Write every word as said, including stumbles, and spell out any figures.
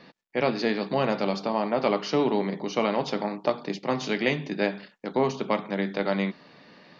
Eraldiseisvalt moenädalas avan nädalaks showroomi, kus olen otsekontaktis Prantsuse klientide ja koostööpartneritega ning